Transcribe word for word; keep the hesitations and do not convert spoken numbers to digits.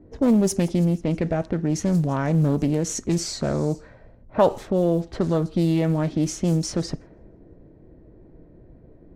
This one was making me think about the reason why Mobius is so helpful to Loki and why he seems so